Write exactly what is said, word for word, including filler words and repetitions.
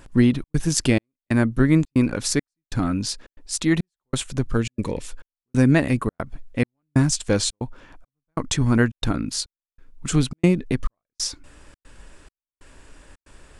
Reid, with his gang and a brigantine of sixty tons, steered his course for the Persian Gulf. They met a grab, a one-mast vessel of about two hundred tons, which was made a prize.